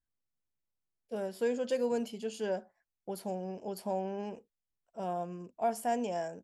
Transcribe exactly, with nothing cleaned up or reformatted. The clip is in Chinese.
对，所以说这个问题就是我从我从嗯二三年